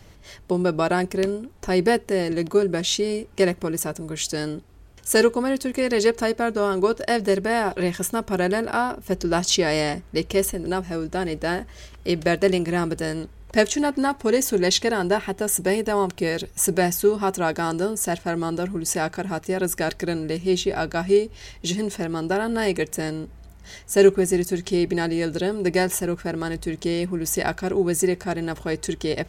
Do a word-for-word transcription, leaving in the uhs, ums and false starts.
بمباران کرن تایبەت لگل باشی گلک پلیس هاتن کشتن. سروکومر ترکیه رجب طایب اردوغان گفت اف دربه ریخستنا پارالل آ فتولاه چیایه لیکس هندناو هولدانی ده ای بردلین گران بدن. پفچونات نا پلیس و لشکران ده حتی سبهی دوام کرد. سبهسو هات راگاندن سرفرماندار هلوسی آکار هاتیه رزگار کرن لهیجی آگاهی جهن فرمانداران نایگرتن. سروک وزیر ترکیه بینالی یلدرم دگل سروک فرمان ترکیه هلوسی آکار و وزیر کار نفخای ترکیه